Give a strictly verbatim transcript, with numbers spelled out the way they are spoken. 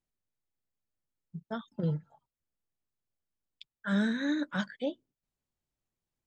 진짜? 응. 아, 아, 그래?